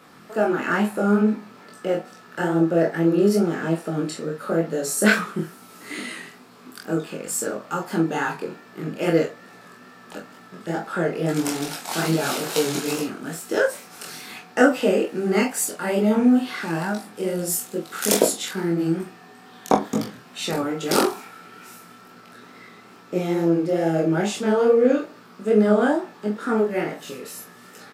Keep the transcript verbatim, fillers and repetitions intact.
On my iPhone, it, um, but I'm using my iPhone to record this, so okay, so I'll come back and, and edit that part in and find out what the ingredient list is. Okay, next item we have is the Prince Charming shower gel. And uh, marshmallow root, vanilla, and pomegranate juice.